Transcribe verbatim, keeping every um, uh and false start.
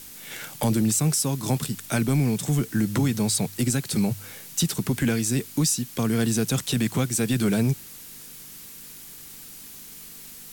En deux mille cinq sort Grand Prix, album où l'on trouve Le beau et dansant exactement, titre popularisé aussi par le réalisateur québécois Xavier Dolan.